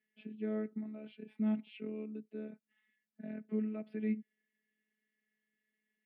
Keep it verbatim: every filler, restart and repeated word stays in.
Mjölk, man lär sig snatch och lite eh, pull-ups i ring.